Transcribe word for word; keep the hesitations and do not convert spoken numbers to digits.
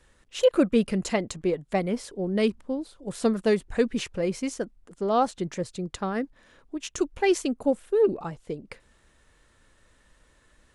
She could be content to be at Venice or Naples or some of those popish places at the last interesting time, which took place in Corfu, I think.